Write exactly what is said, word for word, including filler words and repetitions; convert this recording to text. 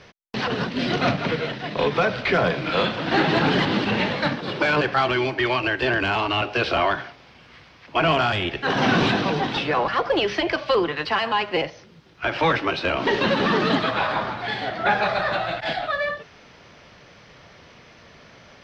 Oh, that kind, huh? Well, they probably won't be wanting their dinner now, not at this hour. Why don't I eat it? Oh, Joe, how can you think of food at a time like this? I forced myself.